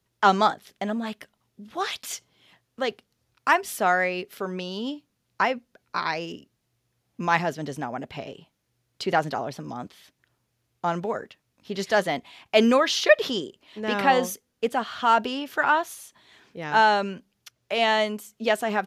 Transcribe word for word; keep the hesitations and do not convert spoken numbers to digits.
a month. And I'm like, what? Like, I'm sorry. For me, I, I, my husband does not want to pay two thousand dollars a month on board. He just doesn't. And nor should he, no. because it's a hobby for us. Yeah. Um, and yes, I have